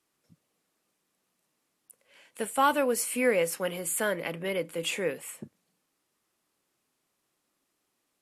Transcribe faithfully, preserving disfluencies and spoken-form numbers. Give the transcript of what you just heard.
The father was furious when his son admitted the truth.